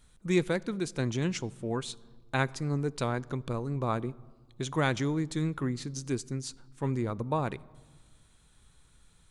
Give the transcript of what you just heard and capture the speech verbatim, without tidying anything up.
The effect of this tangential force, acting on the tide-compelling body, is gradually to increase its distance from the other body.